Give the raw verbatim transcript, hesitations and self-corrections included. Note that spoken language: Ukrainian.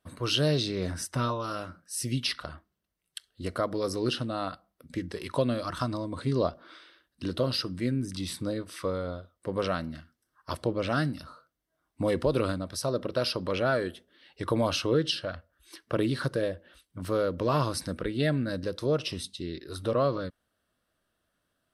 В пожежі стала свічка, яка була залишена під іконою Архангела Михаїла для того, щоб він здійснив побажання. А в побажаннях мої подруги написали про те, що бажають якомога швидше переїхати в благосне, приємне для творчості, здорове